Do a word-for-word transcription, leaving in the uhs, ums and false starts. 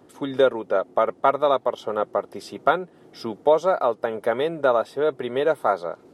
Full de ruta per part de la persona participant suposa el tancament de la seva primera fase.